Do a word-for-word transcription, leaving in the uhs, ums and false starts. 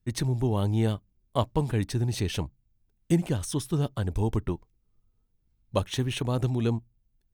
ഴ്ച മുമ്പ് വാങ്ങിയ അപ്പം കഴിച്ചതിന് ശേഷം എനിക്ക് അസ്വസ്ഥത അനുഭവപ്പെട്ടു. ഭക്ഷ്യവിഷബാധ മൂലം